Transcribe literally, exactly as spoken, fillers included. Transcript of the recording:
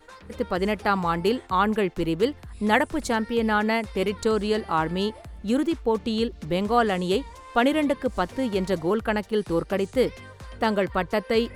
இரண்டாயிரத்து பதினெட்டாம் ஆண்டில் ஆண்கள் பிரிவில் நடப்பு சாம்பியனான டெரிட்டோரியல் ஆர்மி இறுதிப் போட்டியில் பெங்கால் அணியை பன்னிரண்டுக்கு பத்து என்ற கோல் கணக்கில் தோற்கடித்து தங்கள் பட்டத்தை